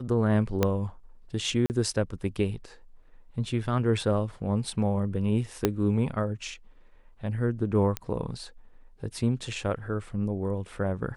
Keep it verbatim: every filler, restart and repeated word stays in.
the lamp low to shew the step at the gate, and she found herself once more beneath the gloomy arch, and heard the door close, that seemed to shut her from the world forever.